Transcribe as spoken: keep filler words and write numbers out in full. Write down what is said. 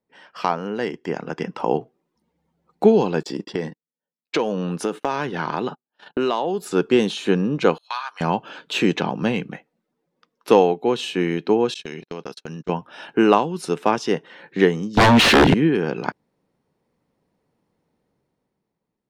含泪点了点头。过了几天，种子发芽了，老子便循着花苗去找妹妹。走过许多许多的村庄，老子发现人烟是越来